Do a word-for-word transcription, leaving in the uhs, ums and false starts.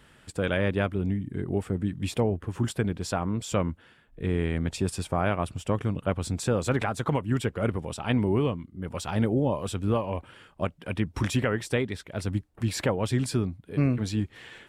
eller af, at jeg er blevet ny øh, ordfører. Vi, vi står på fuldstændig det samme, som øh, Mattias Tesfaye og Rasmus Stoklund repræsenterede. Så er det klart, så kommer vi jo til at gøre det på vores egen måde, og med vores egne ord og så videre, og, og, og det, politik er jo ikke statisk. Altså, vi, vi skal jo også hele tiden, øh, mm. kan man sige,